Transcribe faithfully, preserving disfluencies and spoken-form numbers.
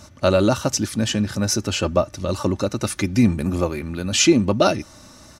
על הלחץ לפני שנכנסת השבת ועל חלוקת התפקידים בין גברים לנשים בבית.